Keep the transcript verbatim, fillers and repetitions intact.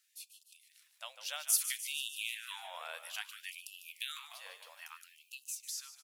Donc, gens en difficulté, bon, euh, des gens qui ont des qui ont des rencontres, ici, ça.